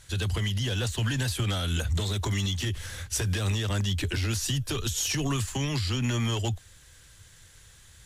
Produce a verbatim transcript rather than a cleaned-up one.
Cet après-midi à l'Assemblée nationale. Dans un communiqué, cette dernière indique, je cite, « Sur le fond, je ne me reconnais